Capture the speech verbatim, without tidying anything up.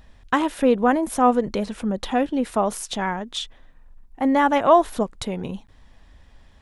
I have freed one insolvent debtor from a totally false charge, and now they all flock to me.